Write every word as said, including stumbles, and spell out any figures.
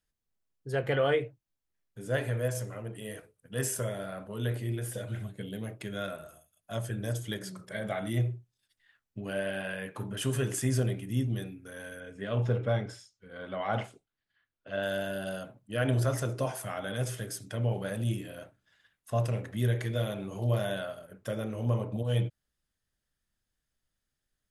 ازيك يا لؤي؟ ازيك يا باسم عامل ايه؟ لسه بقول لك ايه، لسه قبل ما اكلمك كده قافل نتفليكس كنت قاعد عليه، وكنت بشوف السيزون الجديد من ذا اوتر بانكس لو عارفه. آه، يعني مسلسل تحفة على نتفليكس، متابعه بقالي آه، فترة كبيرة كده. ان هو ابتدى ان هما مجموعة